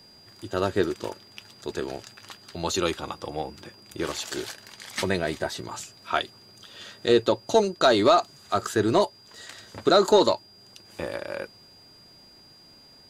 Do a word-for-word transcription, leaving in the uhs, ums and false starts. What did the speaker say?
いただけるととても面白いかなと思うんで、よろしくお願いいたします。はい。えっと、今回はアクセルのプラグコード、え